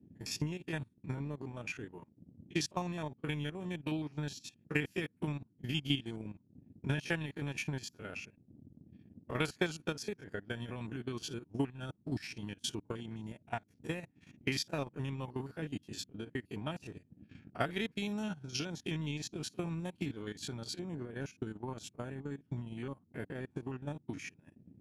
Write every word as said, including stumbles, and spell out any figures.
в снеге на многом маршибу. Исполнял при Нероне должность префектум вигилиум, начальника ночной стражи. В рассказе Тацита, когда Нерон влюбился в вольноотпущенницу по имени Акте и стал понемногу выходить из-под опеки матери, Агриппина с женским неистовством накидывается на сына, говоря, что его оспаривает у нее какая-то вольноотпущенная.